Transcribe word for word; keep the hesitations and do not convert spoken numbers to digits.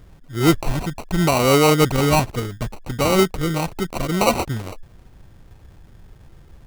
You caught it tomorrow or the day after, but today turn off the master.